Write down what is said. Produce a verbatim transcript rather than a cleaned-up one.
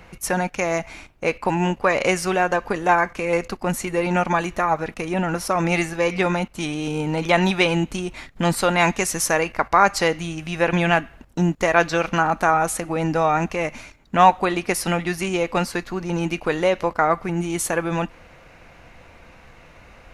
che è comunque esula da quella che tu consideri normalità, perché io non lo so, mi risveglio, metti negli anni venti, non so neanche se sarei capace di vivermi una intera giornata seguendo anche, no, quelli che sono gli usi e consuetudini di quell'epoca, quindi sarebbe molto